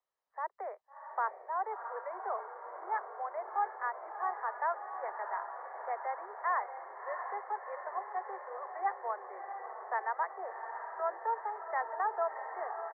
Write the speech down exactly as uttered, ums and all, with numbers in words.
ᱥᱟᱛᱮ ᱯᱟᱥᱱᱟᱣ ᱨᱮ ᱵᱷᱟᱹᱞᱟᱹᱭ ᱫᱚ ᱤᱧᱟᱹᱜ ᱢᱚᱱᱮ ᱠᱷᱚᱱ ᱟᱸᱜᱤᱵᱷᱟᱨ ᱦᱟᱛᱟᱣ ᱤᱫᱤ ᱟᱠᱟᱫᱟ᱾ ᱠᱮᱴᱟᱨᱤᱝ ᱟᱨ ᱨᱟᱹᱥᱠᱟᱹ ᱠᱷᱚᱱ ᱮᱛᱚᱦᱚᱵ ᱠᱟᱛᱮ ᱫᱩᱲᱩᱵ ᱨᱮᱭᱟᱜ ᱵᱚᱱᱫᱮᱡ ᱥᱟᱱᱟᱢᱟᱜ ᱜᱮ ᱥᱚᱱᱛᱚᱨ ᱥᱟᱺᱦᱤᱡ ᱪᱟᱪᱞᱟᱣ ᱫᱚ ᱢᱤᱫᱴᱟᱝ